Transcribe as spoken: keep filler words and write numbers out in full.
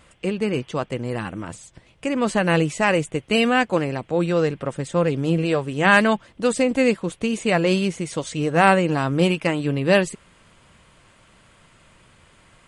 el derecho a tener armas. Queremos analizar este tema con el apoyo del profesor Emilio Viano, docente de Justicia, Leyes y Sociedad en la American University.